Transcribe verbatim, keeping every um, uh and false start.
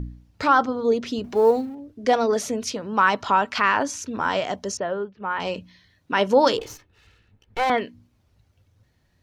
probably people gonna listen to my podcast, my episodes, my my voice. And